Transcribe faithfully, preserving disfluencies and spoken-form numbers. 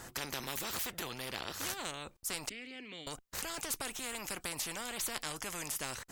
Kan dan maar wag vir donderdag. Ja, Centurion Mall. Gratis parkering vir pensionaarsse elke Woensdag.